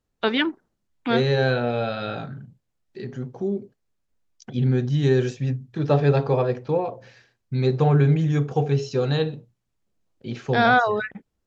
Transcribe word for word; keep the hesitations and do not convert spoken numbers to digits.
Pas bien? Ouais. Et, euh, et du coup, il me dit, euh, je suis tout à fait d'accord avec toi, mais dans le milieu professionnel, il faut Ah mentir. ouais.